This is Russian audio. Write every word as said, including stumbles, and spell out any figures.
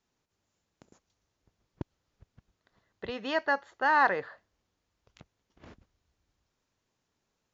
привет от старых